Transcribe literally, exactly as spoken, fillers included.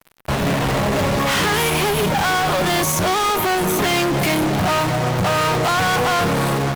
I hate all this overthinking. Oh, oh, oh, oh.